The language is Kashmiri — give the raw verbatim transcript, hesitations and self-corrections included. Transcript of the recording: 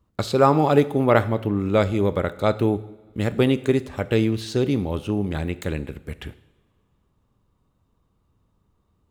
السلام علیکم ورحمۃ اللہ وبرکاتہ مہربٲنی کٔرِتھ ہٹٲیِو سٲری موضوع میانہِ کلینڈر پٮ۪ٹھٕ